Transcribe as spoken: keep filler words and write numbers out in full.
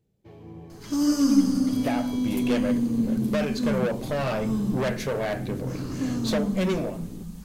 That would be a gimmick, but it's going to apply retroactively. So anyone